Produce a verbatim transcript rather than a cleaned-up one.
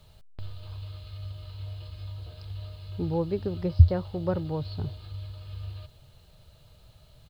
бобик в гостях у барбоса.